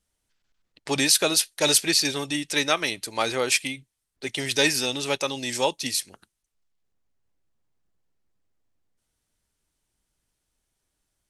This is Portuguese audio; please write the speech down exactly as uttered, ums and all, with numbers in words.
Por isso que elas, que elas precisam de treinamento, mas eu acho que daqui uns dez anos vai estar num nível altíssimo.